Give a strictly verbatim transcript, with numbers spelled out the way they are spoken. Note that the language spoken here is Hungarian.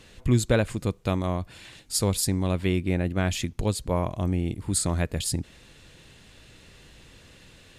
Plusz belefutottam a Source-immal a végén egy másik bossba, ami huszonhetes szint.